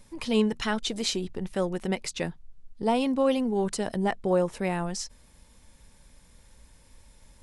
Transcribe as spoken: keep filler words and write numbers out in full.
Clean the pouch of the sheep and fill with the mixture. Lay in boiling water and let boil three hours.